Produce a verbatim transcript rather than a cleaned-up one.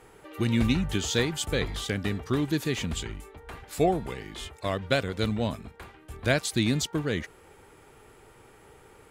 When you need to save space and improve efficiency, four ways are better than one. That's the inspiration.